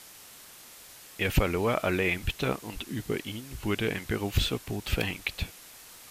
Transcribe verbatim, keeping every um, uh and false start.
Er verlor alle Ämter und über ihn wurde ein Berufsverbot verhängt.